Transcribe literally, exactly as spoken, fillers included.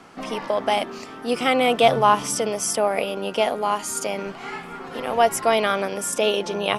people, but you kind of get lost in the story and you get lost in, you know, what's going on on the stage, and you have